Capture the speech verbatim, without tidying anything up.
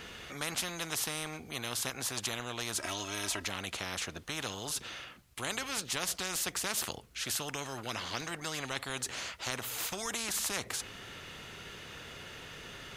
Mentioned in the same, you know, sentences generally as Elvis or Johnny Cash or the Beatles, Brenda was just as successful. She sold over one hundred million records, had forty-six